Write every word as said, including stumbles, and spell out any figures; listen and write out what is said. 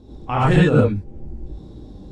I hit them.